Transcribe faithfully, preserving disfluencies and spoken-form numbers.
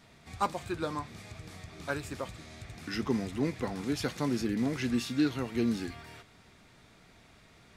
à portée de la main. Allez, c'est parti. Je commence donc par enlever certains des éléments que j'ai décidé de réorganiser.